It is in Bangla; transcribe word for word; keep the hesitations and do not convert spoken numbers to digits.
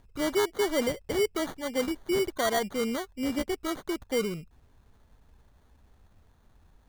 প্রযোজ্য হলে এই প্রশ্নগুলি ফিল্ড করার জন্য নিজেকে প্রস্তুত করুন।